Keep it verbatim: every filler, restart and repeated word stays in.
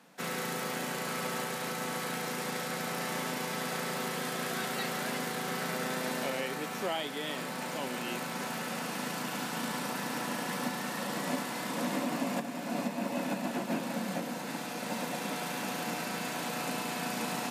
Alright, let's try again. That's all we need.